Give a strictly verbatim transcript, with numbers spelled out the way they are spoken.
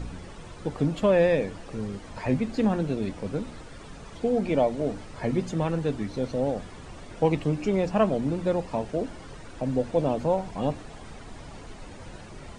또 근처에 그 갈비찜 하는 데도 있거든? 소옥이라고 갈비찜 하는 데도 있어서 거기 둘 중에 사람 없는 데로 가고 밥 먹고 나서 아